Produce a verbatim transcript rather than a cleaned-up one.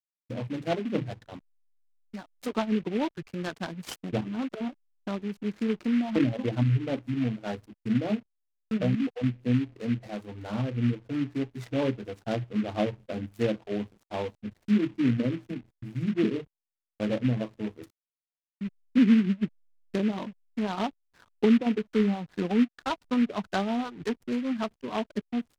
auch mentale Gesundheit haben. Ja, sogar eine große Kindertagesstätte, ja. Ne? Da, glaube ich, wie viele Kinder genau, haben wir? haben hundertsiebenunddreißig Kinder mhm. ähm, und sind im Personal sind wir fünfundvierzig Leute. Das heißt, unser Haus ist ein sehr großes Haus mit vielen, vielen Menschen. Ich liebe es, weil da immer was los ist. Genau, ja. Und dann bist du ja Führungskraft und auch da, deswegen hast du auch etwas